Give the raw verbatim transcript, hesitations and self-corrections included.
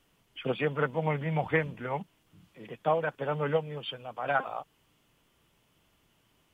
Yo siempre pongo el mismo ejemplo, el que está ahora esperando el ómnibus en la parada,